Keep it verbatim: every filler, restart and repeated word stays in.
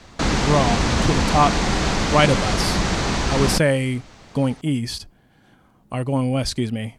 draw to the top right of us, I would say going east, or going west, excuse me,